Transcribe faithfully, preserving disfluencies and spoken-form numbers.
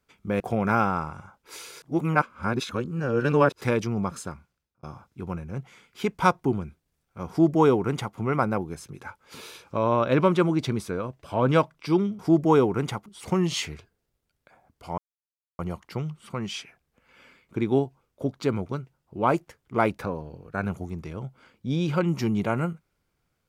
메코나 우나 하리시가 있는 대중음악상 어, 이번에는 힙합 부문 어, 후보에 오른 작품을 만나보겠습니다. 어, 앨범 제목이 재밌어요. 번역 중 후보에 오른 작품 손실. 번역 중 손실. 그리고 곡 제목은 White Lighter라는 곡인데요. 이현준이라는